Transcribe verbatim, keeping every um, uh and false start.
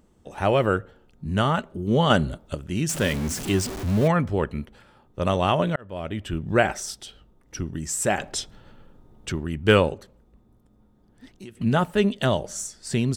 However, not one of these things is more important than allowing our body to rest, to reset, to rebuild. If nothing else seems